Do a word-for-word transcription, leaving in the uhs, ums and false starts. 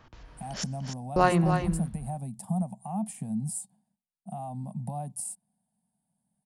at the number eleven. Blame, blame. It looks like they have a ton of options, um, but